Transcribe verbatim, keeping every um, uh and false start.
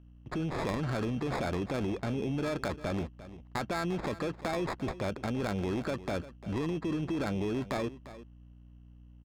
इथून शेण हाडून ते सारयताली आनी उमऱ्यार काडटाली. आतां आमी फकत पावस पुसतात आनी रांगोळी काडटात, जेणे करून ती रांगोळी पावस